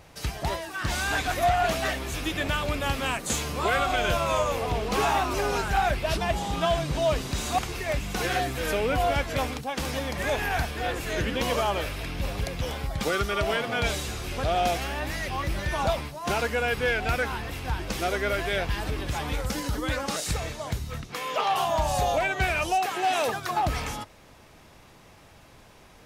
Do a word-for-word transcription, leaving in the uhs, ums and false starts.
She did not win that match. Whoa. Wait a minute. That match is null and void. So this match doesn't technically exist, if you think about it. Wait a minute, wait a minute. Uh, not a good idea, not a, not a good idea. Wait a minute, a low blow.